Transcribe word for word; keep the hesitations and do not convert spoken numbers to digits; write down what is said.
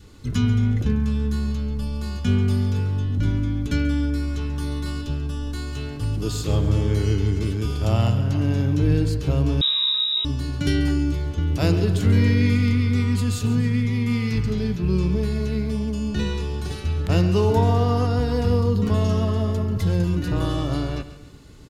The summertime is coming, and the trees are sweetly blooming, and the wild